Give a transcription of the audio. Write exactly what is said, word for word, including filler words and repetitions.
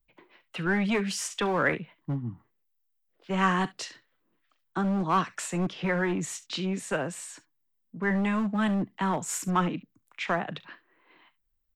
through your story mm-hmm. that unlocks and carries Jesus where no one else might tread.